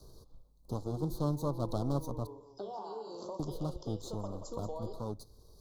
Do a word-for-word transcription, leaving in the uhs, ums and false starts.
Der Röhrenfernseher war damals aber für Flachbildschirme, gab Nicole